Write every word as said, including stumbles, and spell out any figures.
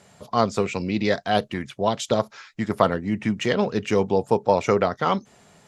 on social media at Dudes Watch Stuff. You can find our YouTube channel at joe blow football show dot com.